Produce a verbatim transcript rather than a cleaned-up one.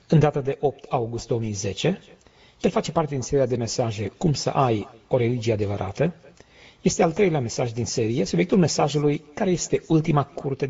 în data de opt august două mii zece. El face parte din seria de mesaje Cum să ai o religie adevărată. Este al treilea mesaj din serie, subiectul mesajului care este ultima curte